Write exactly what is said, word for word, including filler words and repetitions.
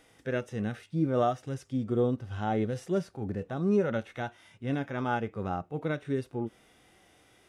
Inspiraci navštívila Slezský grunt v Háji ve Slezsku, kde tamní rodačka Jana Kramáriková pokračuje spolu